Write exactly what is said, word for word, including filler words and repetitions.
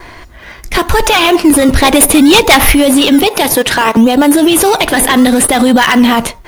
Kaputte Hemden sind prädestiniert dafür, sie im Winter zu tragen, wenn man sowieso etwas anderes darüber anhat.